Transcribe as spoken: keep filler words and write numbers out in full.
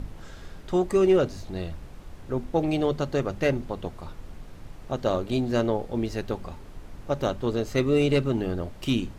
東京にはですね、六本木の例えば店舗とか、あとは銀座のお店とか、あとは当然セブンイレブンのような大きい